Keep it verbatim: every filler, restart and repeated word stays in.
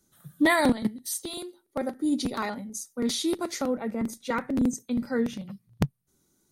"Maryland" steamed for the Fiji Islands, where she patrolled against Japanese incursion.